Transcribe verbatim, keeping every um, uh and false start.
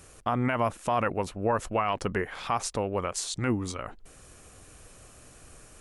I never thought it was worthwhile to be hostile with a snoozer.